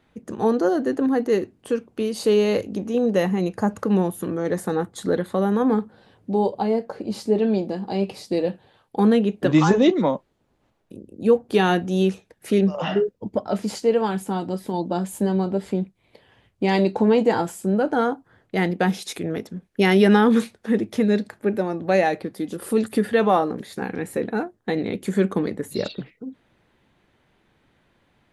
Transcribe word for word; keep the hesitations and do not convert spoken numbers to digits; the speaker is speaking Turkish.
Gittim. Onda da dedim hadi Türk bir şeye gideyim de hani katkım olsun böyle sanatçıları falan ama bu ayak işleri miydi? Ayak işleri. Ona gittim. Dizi Ay, değil mi o? yok ya değil. Film. Bu afişleri var sağda solda. Sinemada film. Yani komedi aslında da yani ben hiç gülmedim. Yani yanağımın böyle kenarı kıpırdamadı. Bayağı kötüydü. Full küfre bağlamışlar mesela. Hani küfür komedisi yapmış.